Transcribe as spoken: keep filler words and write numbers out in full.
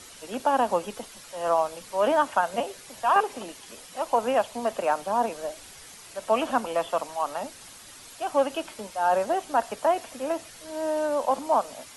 επειδή η παραγωγή τεστοστερόνης μπορεί να φανεί και σε άλλες ηλικίες. Έχω δει, ας πούμε, τριαντάριδες με πολύ χαμηλές ορμόνες και έχω δει και εξηντάριδες με αρκετά υψηλές ε, ορμόνες.